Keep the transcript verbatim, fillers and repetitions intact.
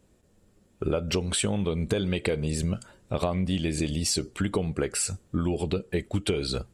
L'adjonction d'un tel mécanisme rendit les hélices plus complexes, lourdes et coûteuses.